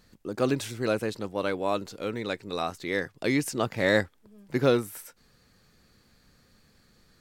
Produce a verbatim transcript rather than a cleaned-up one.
like, got into this realisation of what I want only like in the last year. I used to not care mm-hmm. because